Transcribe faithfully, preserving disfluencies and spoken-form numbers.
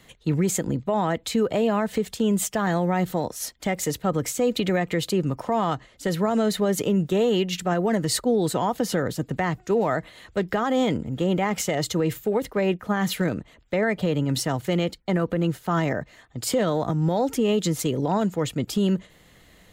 He recently bought two A R fifteen style rifles. Texas Public Safety Director Steve McCraw says Ramos was engaged by one of the school's officers at the back door, but got in and gained access to a fourth grade classroom, barricading himself in it and opening fire until a multi-agency law enforcement team